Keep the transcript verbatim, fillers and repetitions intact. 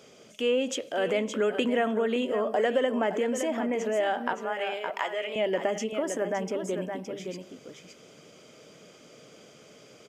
Sketch then floating rangoli और अलग अलग माध्यम से हमने हमारे आदरणीय लता जी को श्रद्धांजलि देने की कोशिश की।